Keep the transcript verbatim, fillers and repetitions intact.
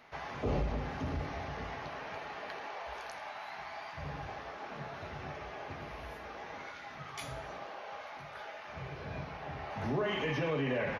Great agility there.